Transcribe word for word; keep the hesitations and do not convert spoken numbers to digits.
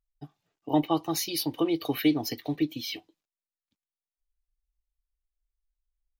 remporte ainsi son premier trophée dans cette compétition.